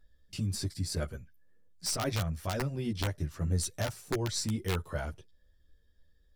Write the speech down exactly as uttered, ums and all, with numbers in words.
nineteen sixty-seven, Saigon violently ejected from his F four C aircraft.